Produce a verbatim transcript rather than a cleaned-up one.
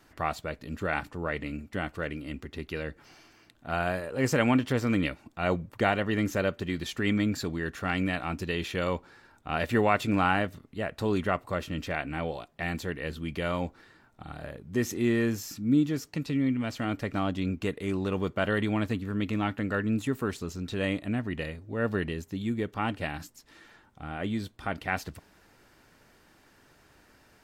prospect in draft writing, draft writing in particular. Uh, like I said, I wanted to try something new. I got everything set up to do the streaming, so we are trying that on today's show. Uh, if you're watching live, yeah, totally drop a question in chat, and I will answer it as we go. Uh, this is me just continuing to mess around with technology and get a little bit better. I do want to thank you for making Locked On Guardians your first listen today and every day, wherever it is that you get podcasts. Uh, I use Podcastify.